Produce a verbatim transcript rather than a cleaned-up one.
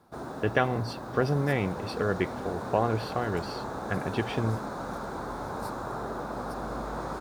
The town's present name is Arabic for "Father Cyrus", an Egyptian